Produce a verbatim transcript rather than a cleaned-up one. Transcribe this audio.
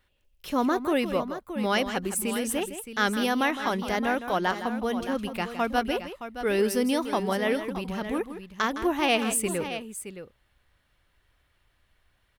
ক্ষমা কৰিব, মই ভাবিছিলো যে আমি আমাৰ সন্তানৰ কলা সম্বন্ধীয় বিকাশৰ বাবে প্ৰয়োজনীয় সমল আৰু সুবিধাবোৰ আগবঢ়াই আহিছিলোঁ।